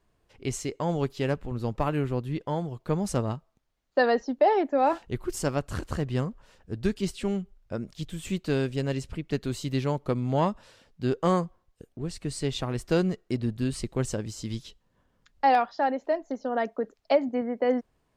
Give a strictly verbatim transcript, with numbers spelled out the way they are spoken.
Et c'est Ambre qui est là pour nous en parler aujourd'hui. Ambre, comment ça va ? Ça va super et toi ? Écoute, ça va très très bien. Deux questions euh, qui tout de suite euh, viennent à l'esprit, peut-être aussi des gens comme moi. De un, où est-ce que c'est Charleston ? Et de deux, c'est quoi le service civique ? Alors Charleston, c'est sur la côte est des États-Unis.